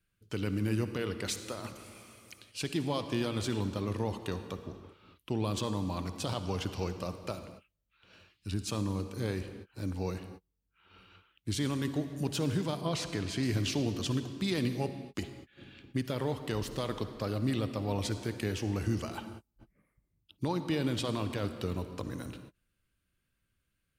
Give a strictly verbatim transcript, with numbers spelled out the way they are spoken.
Teleminen jo pelkästään. Sekin vaatii aina silloin tällöin rohkeutta, kun tullaan sanomaan, että sähän voisit hoitaa tämän. Ja sitten sanoo, että ei, en voi. Niin siinä on niinku, mutta se on hyvä askel siihen suuntaan. Se on niinku pieni oppi, mitä rohkeus tarkoittaa ja millä tavalla se tekee sulle hyvää. Noin pienen sanan käyttöön ottaminen.